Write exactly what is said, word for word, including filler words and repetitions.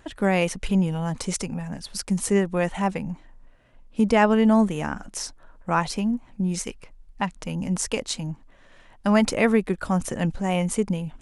But Gray's opinion on artistic matters was considered worth having. He dabbled in all the arts, writing, music, acting and sketching, and went to every good concert and play in Sydney,